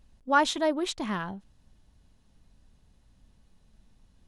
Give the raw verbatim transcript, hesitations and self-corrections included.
Why should I wish to have?